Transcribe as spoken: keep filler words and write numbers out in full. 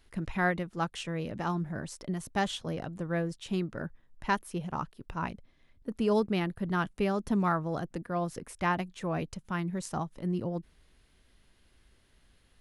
comparative luxury of Elmhurst, and especially of the rose chamber Patsy had occupied, that the old man could not fail to marvel at the girl's ecstatic joy to find herself in the old